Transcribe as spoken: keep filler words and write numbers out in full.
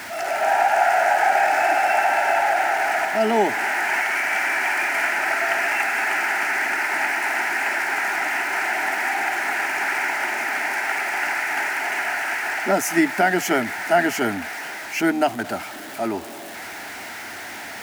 Hallo. Das ist lieb. Dankeschön. Dankeschön. Schönen Nachmittag. Hallo.